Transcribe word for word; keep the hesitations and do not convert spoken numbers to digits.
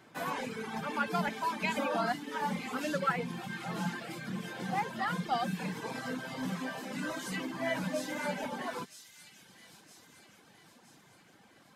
Oh my god, I can't get anywhere. I'm in the way. Where's Sandbox?